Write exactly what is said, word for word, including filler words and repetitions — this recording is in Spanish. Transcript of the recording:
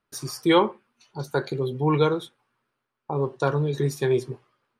Existió hasta que los búlgaros adoptaron el cristianismo.